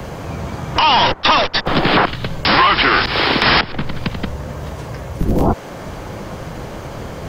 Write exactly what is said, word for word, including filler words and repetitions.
All halt! Roger.